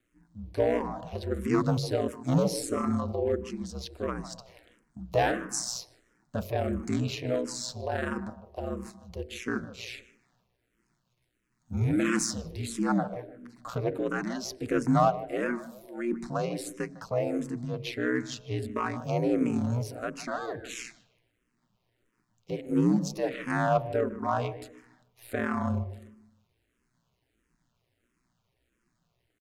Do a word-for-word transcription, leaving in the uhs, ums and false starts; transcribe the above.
God has revealed himself in his Son, the Lord Jesus Christ. That's the foundational slab of the church. Massive. Do you see how critical that is? Because not every place that claims to be a church is by any means a church. It needs to have the right foundation.